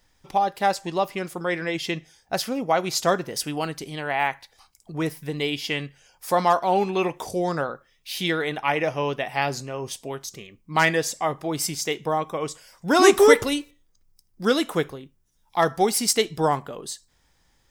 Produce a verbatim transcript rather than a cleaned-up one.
podcast. We love hearing from Raider Nation. That's really why we started this. We wanted to interact with the nation from our own little corner here in Idaho that has no sports team, minus our Boise State Broncos. Really quickly, really quickly, our Boise State Broncos